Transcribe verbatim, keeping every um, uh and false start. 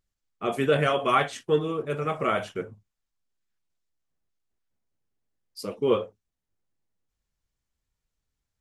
A vida real bate quando entra na prática, sacou?